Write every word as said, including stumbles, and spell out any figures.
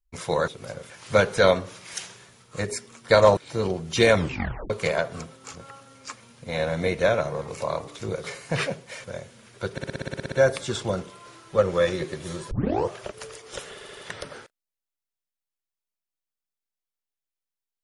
for it. But um, it's got all little gems to look at, and, and I made that out of a bottle to it. But that's just one one way you could do it.